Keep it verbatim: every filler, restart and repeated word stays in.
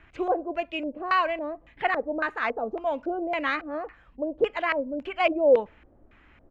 ชวนกูไปกินข้าวด้วยนะขนาดกูมาสายสองชั่วโมงครึ่งเนี่ยนะฮะมึงคิดอะไรมึงคิดอะไรอยู่